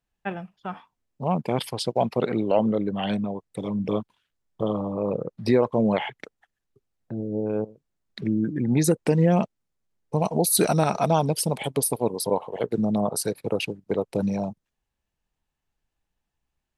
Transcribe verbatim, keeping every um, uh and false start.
فعلا صح. اه انت عارفه طبعا فرق العمله اللي معانا والكلام ده. فدي رقم واحد. آه، الميزه التانيه، طبعا بصي انا انا عن نفسي انا بحب السفر بصراحه، بحب ان انا اسافر اشوف بلاد تانيه.